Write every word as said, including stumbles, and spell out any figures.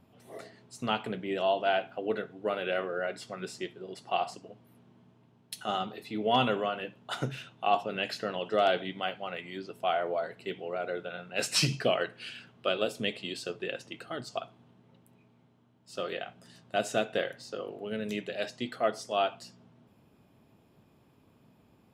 It's not going to be all that. I wouldn't run it ever. I just wanted to see if it was possible. Um, if you want to run it off an external drive, you might want to use a FireWire cable rather than an S D card. But let's make use of the S D card slot. So yeah, that's that there. So we're going to need the S D card slot.